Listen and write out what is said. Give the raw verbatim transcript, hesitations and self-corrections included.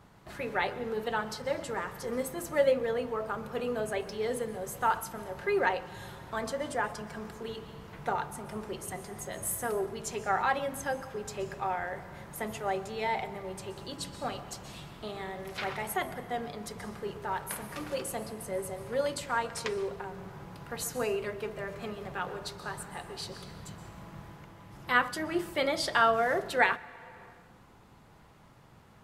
Pre-write, we move it on to their draft, and this is where they really work on putting those ideas and those thoughts from their pre-write onto the draft in complete thoughts and complete sentences. So we take our audience hook, we take our central idea, and then we take each point and, like I said, put them into complete thoughts and complete sentences and really try to um, persuade or give their opinion about which class pet we should get. After we finish our draft,